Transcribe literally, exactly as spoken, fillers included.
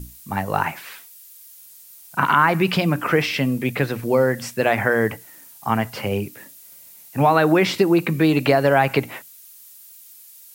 my life. I became a Christian because of words that I heard on a tape. And while I wish that we could be together, I could